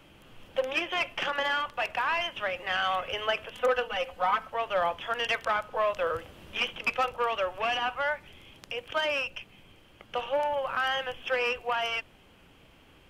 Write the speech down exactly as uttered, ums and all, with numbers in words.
the music coming out by guys right now in like the sort of like rock world or alternative rock world or used to be punk world or whatever, it's like the whole I'm a straight white